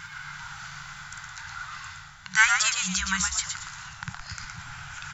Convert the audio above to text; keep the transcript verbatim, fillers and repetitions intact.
Дайте видимость.